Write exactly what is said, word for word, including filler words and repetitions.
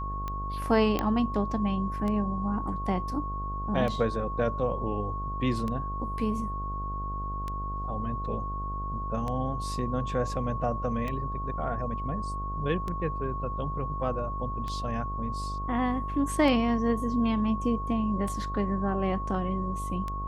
Foi, aumentou também, foi o, a- o teto, eu É, acho. pois é, o teto, o piso, né? O piso. Aumentou. Então, se não tivesse aumentado também, eles iam ter que declarar realmente. Mas não vejo por que tu tá tão preocupada a ponto de sonhar com isso. Ah, não sei, às vezes minha mente tem dessas coisas aleatórias assim.